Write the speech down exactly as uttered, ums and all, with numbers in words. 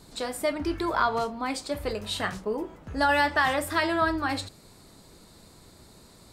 Just seventy-two hour moisture filling shampoo. L'Oreal Paris Hyaluronic Moisture